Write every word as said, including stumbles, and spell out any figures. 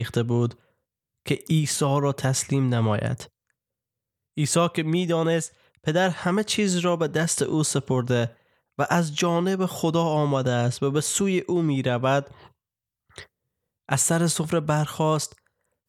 ریخته بود که عیسی را تسلیم نماید. عیسی که می‌دانست پدر همه چیز را به دست او سپرده و از جانب خدا آمده است و به سوی او می رود، از سر سفره برخاست